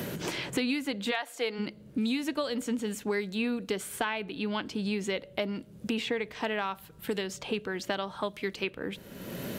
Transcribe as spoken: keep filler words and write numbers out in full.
So use it just in musical instances where you decide that you want to use it, and be sure to cut it off for those tapers. That'll help your tapers.